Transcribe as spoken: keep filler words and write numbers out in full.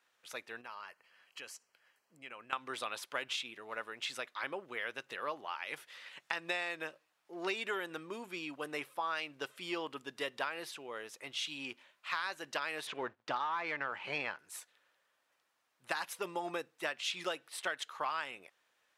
It's like they're not just, you know, numbers on a spreadsheet or whatever. And she's like, I'm aware that they're alive. And then later in the movie, when they find the field of the dead dinosaurs and she has a dinosaur die in her hands, that's the moment that she like starts crying.